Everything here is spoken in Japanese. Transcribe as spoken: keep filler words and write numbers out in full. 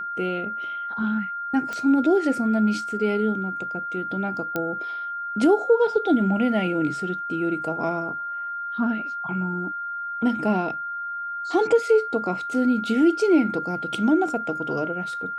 て、はい。なんかそのどうしてそんな密室でやるようになったかっていうと、なんかこう、情報が外に漏れないようにするっていうよりかは、はい。あの、なんか、半年とか普通にじゅういちねんとかあと決まんなかったことがあるらしくっ